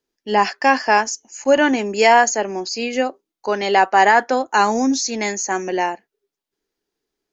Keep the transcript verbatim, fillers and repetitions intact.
Las cajas fueron enviadas a Hermosillo con el aparato aún sin ensamblar.